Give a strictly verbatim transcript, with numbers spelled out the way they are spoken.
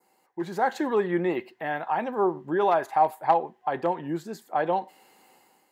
which is actually really unique. And I never realized how, how I don't use this. I don't,